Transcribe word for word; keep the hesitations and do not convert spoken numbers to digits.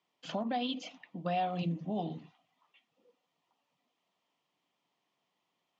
Forbade wearing wool.